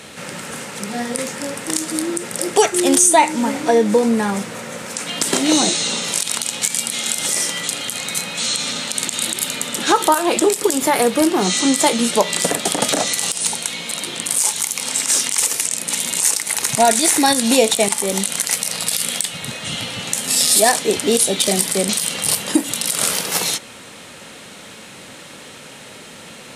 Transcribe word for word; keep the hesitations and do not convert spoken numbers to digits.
Put inside my album now. What? How about like don't put inside album lah. Put inside this box. Wow, this must be a champion. Yup, it is a champion.